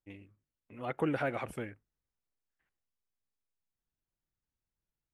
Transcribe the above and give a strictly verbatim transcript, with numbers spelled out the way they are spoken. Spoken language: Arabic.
مم. مع كل حاجة حرفيا.